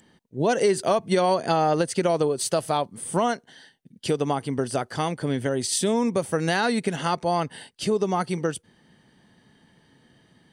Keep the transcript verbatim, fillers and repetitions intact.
What is up, y'all? Uh, let's get all the stuff out front. kill the mockingbirds dot com coming very soon. But for now, you can hop on Kill the Mockingbirds.